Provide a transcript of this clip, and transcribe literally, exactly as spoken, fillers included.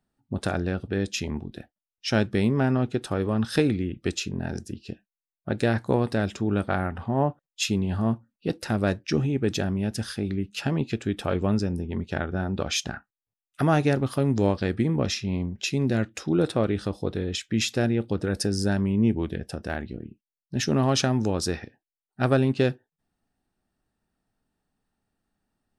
متعلق به چین بوده. شاید به این معنا که تایوان خیلی به چین نزدیکه و گهگاه در طول قرنها چینی‌ها یه توجهی به جمعیت خیلی کمی که توی تایوان زندگی می‌کردن داشتن. اما اگر بخوایم واقع بین باشیم، چین در طول تاریخ خودش بیشتر یه قدرت زمینی بوده تا دریایی. نشونه‌هاش هم واضحه. اول اینکه